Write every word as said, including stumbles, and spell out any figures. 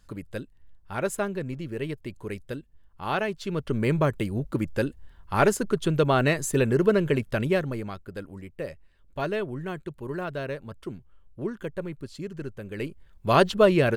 ஊக்குவித்தல், அரசாங்க நிதி விரயத்தைக் குறைத்தல், ஆராய்ச்சி மற்றும் மேம்பாட்டை ஊக்குவித்தல், அரசுக்குச் சொந்தமான சில நிறுவனங்களைத் தனியார்மயமாக்குதல் உள்ளிட்ட பல உள்நாட்டுப் பொருளாதார மற்றும் உள்கட்டமைப்பு சீர்திருத்தங்களை வாஜ்பாயி